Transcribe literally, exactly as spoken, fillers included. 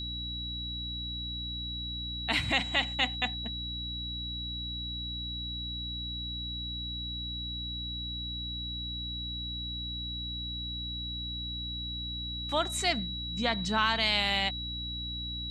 Forse viaggiare